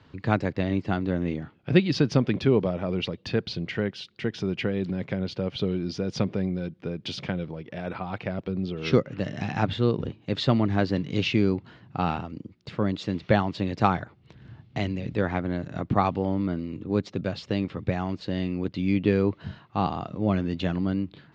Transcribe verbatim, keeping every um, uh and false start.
You can contact any time during the year. I think you said something, too, about how there's like tips and tricks, tricks of the trade and that kind of stuff. So is that something that, that just kind of like ad hoc happens? Or Sure, that, absolutely. If someone has an issue, um, for instance, balancing a tire, and they're, they're having a, a problem, and what's the best thing for balancing? What do you do? Uh, one of the gentlemen